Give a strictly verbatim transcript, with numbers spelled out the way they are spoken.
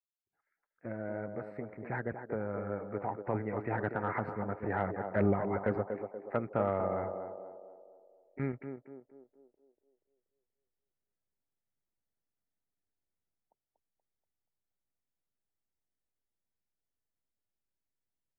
آه، بس يمكن في حاجات آه، بتعطلني، او في حاجات انا حاسس ان انا فيها بتدلع وهكذا. فانت. مم.